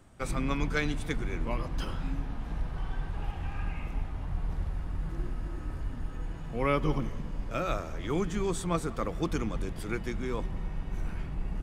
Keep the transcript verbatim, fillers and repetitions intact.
さんが迎えに来てくれる。分かった。俺はどこに？ああ、用事を済ませたらホテルまで連れて行くよ。